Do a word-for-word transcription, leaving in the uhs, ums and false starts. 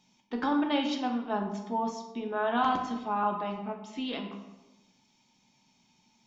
The combination of events forced Bimota to file bankruptcy and